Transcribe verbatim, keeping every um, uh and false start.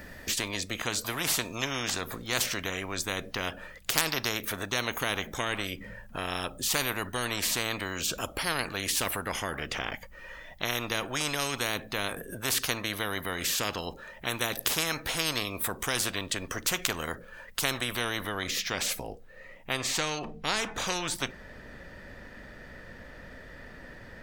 Interesting is because the recent news of yesterday was that uh, candidate for the Democratic Party, uh, Senator Bernie Sanders, apparently suffered a heart attack. And uh, we know that uh, this can be very, very subtle, and that campaigning for president in particular can be very, very stressful. And so I pose the